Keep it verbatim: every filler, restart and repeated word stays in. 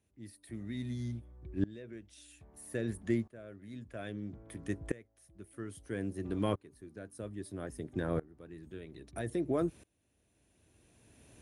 is to really leverage sales data real time to detect the first trends in the market. So that's obvious, and I think now everybody is doing it. I think one